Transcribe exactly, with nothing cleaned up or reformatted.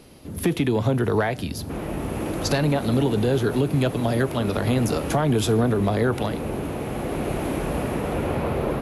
fifty to a hundred Iraqis standing out in the middle of the desert looking up at my airplane with their hands up, trying to surrender my airplane.